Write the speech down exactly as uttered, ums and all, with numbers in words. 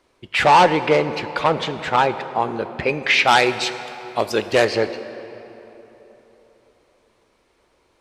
He tried again to concentrate on the pink shades of the desert.